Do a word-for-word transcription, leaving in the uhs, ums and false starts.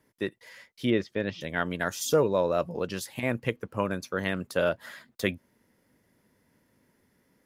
that he is finishing, I mean, are so low level. It just handpicked opponents for him to to